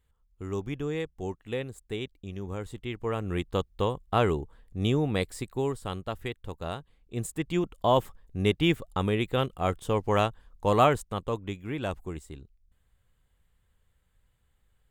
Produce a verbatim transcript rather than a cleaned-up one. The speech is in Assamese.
ৰবিড'য়ে পৰ্টলেণ্ড ষ্টেট ইউনিভাৰ্চিটিৰ পৰা নৃতত্ত্ব আৰু নিউ মেক্সিকোৰ ছাণ্টা ফেত থকা ইনষ্টিটিউট অৱ নেটিভ আমেৰিকান আৰ্টছৰ পৰা কলাৰ স্নাতক ডিগ্ৰী লাভ কৰিছিল।